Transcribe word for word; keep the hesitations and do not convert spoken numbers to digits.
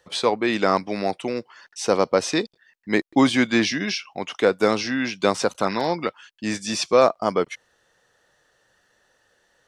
absorbé, il a un bon menton, ça va passer. Mais aux yeux des juges, en tout cas d'un juge d'un certain angle, ils se disent pas « Ah bah